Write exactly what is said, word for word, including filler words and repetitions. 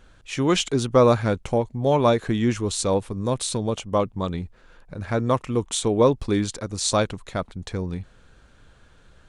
She wished Isabella had talked more like her usual self and not so much about money, and had not looked so well pleased at the sight of Captain Tilney.